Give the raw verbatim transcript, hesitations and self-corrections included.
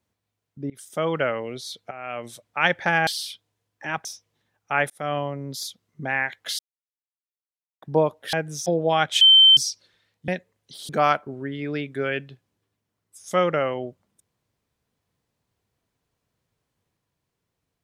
the photos of iPads, apps, iPhones, Macs, books, Apple Watches. It, he got really good photo